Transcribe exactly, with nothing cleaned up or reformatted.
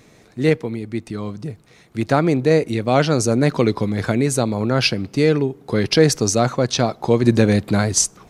Lijepo mi je biti ovdje. Vitamin D je važan za nekoliko mehanizama u našem tijelu koje često zahvaća kovid devetnaest.